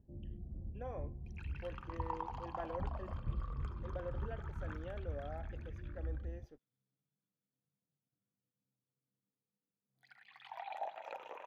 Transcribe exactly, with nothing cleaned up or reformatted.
No, porque el valor, el, el valor de la artesanía lo da específicamente eso.